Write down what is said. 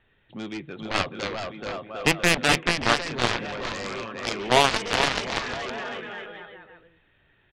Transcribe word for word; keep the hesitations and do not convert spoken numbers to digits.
movies as well. So, so, so, so if that Michael Jackson was a long, long, long,